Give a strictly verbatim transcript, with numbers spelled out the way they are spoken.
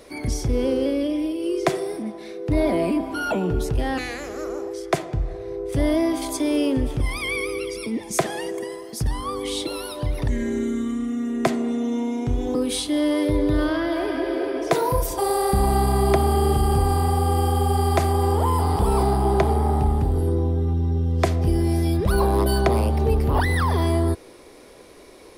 Season, name, skies, fifteen feet inside those ocean, ocean eyes, don't fall. You really know how to make me cry.